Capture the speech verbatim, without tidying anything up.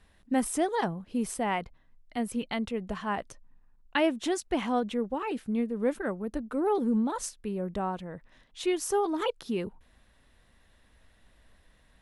"Masilo," he said, as he entered the hut, "I have just beheld your wife near the river with a girl who must be your daughter. She is so like you."